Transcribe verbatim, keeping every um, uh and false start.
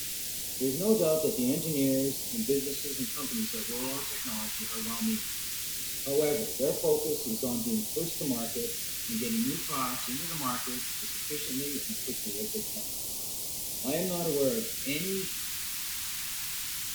There's no doubt that the engineers and businesses and companies that roll out technology are well needed. However, their focus is on being first to market and getting new products into the market as efficiently and quickly as they can. I am not aware of any